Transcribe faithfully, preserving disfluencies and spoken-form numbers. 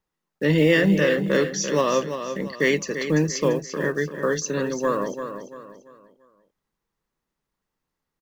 The hand that invokes love and creates a twin soul for every person in the world.